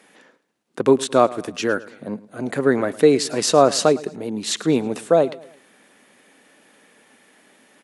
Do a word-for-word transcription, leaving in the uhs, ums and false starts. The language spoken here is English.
The boat stopped with a jerk, and uncovering my face, I saw a sight that made me scream with fright.